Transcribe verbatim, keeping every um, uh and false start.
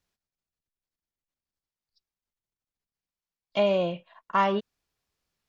É, aí